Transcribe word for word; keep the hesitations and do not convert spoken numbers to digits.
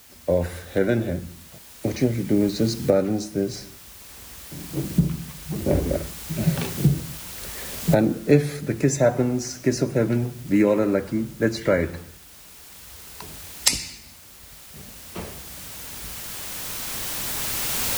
of heaven है. What you have to do is just balance this like that. And if the kiss happens, kiss of heaven, we all are lucky. Let's try it.